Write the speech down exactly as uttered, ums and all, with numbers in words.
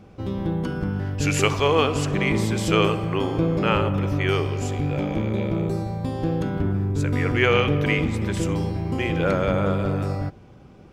Sus ojos grises son una preciosidad. Se me volvió triste su mirar.